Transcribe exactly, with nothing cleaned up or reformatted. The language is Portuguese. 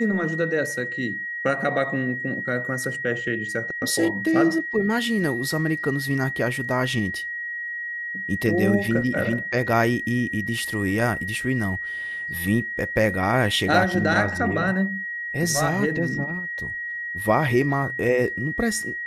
uma ajuda dessa aqui para acabar com, com, com essas pestes aí, de certa Com forma, sabe? certeza, pô. Imagina os americanos vindo aqui ajudar a gente. Entendeu? E Pô, vim, vim cara. pegar e, e, e destruir. Ah, e destruir não. Vim pe- pegar, chegar aqui no Ajudar a Brasil. acabar, né? Exato, Varrer. exato. Varrer, ma- é, não precisa.